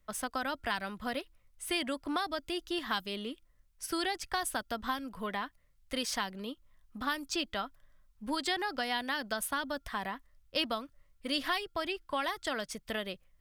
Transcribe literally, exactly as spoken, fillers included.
ଦଶକର ପ୍ରାରମ୍ଭରେ ସେ ରୁକ୍ମାବତୀ କି ହାଭେଲି, ସୁରଜ କା ସତଭାନ ଘୋଡ଼ା, ତ୍ରିଶାଗ୍ନି, ଭାଞ୍ଚିଟ, ଭୁଜନ ଗୟାନା ଦଶାବଥାରା ଏବଂ ରିହାଇ ପରି କଳା ଚଳଚ୍ଚିତ୍ରରେ